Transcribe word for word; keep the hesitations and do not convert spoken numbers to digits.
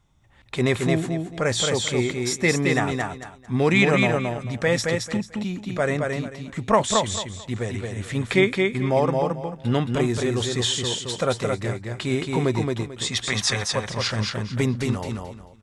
che ne fu pressoché sterminata. Morirono di peste tutti i parenti più prossimi di Pericles, finché il morbo non prese lo stesso stratega che, come detto, si spense nel quattrocentoventinove.